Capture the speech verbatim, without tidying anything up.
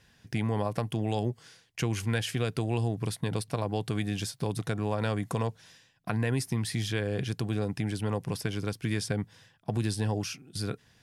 týmu a mal tam tú úlohu, čo už v Nashville tú úlohu proste nedostala, bolo to vidieť, že sa to odzrkadlilo aj na výkonoch a nemyslím si, že, že to bude len tým, že zmenou prostredia, že teraz príde sem a bude z neho už z,